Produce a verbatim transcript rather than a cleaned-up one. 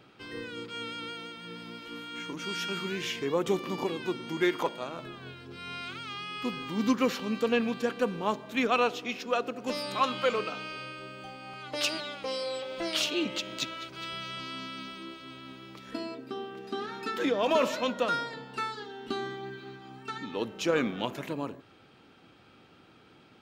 শ্বশুর শাশুড়ির সেবা যত্ন করা তো দূরের কথা, তো দু দুটো সন্তানের মধ্যে একটা মাতৃহারা শিশু এতটুকু স্থান পেল না। তুই আমার সন্তান, লজ্জায় মাথাটা আমার